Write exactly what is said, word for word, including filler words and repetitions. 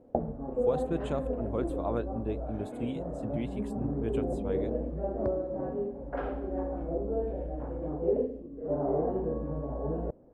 Forstwirtschaft und holzverarbeitende Industrie sind die wichtigsten Wirtschaftszweige.